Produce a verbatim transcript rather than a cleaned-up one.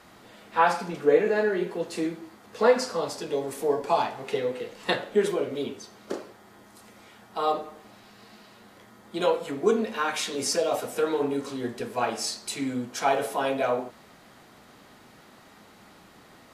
has to be greater than or equal to Planck's constant over four pi. Okay, okay. Here's what it means. Um, you know, you wouldn't actually set off a thermonuclear device to try to find out